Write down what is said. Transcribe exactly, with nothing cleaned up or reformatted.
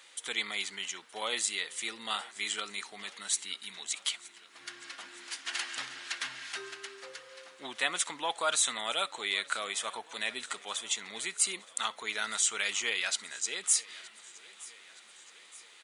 prostorima između poezije, filma, vizualnih umetnosti i muzike. U tematskom bloku Ars Sonora, koji je kao i svakog ponedeljka posvećen muzici, a koji danas uređuje Jasmina Zec,